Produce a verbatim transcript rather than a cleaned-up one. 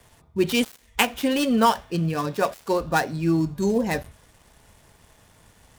which is actually not in your job scope but you do have